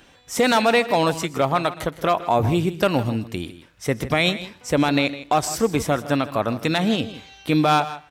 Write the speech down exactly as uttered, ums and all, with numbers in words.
से नाम कौन ग्रह नक्षत्र अभिहित नुहंती, सेथिपाई सेमाने अश्रु विसर्जन करती नहीं किंबा